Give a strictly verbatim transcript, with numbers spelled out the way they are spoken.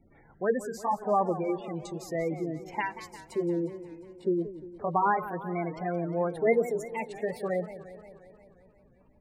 Where does the software obligation to, say, being taxed to, to provide for humanitarian wars, where does this extra sort of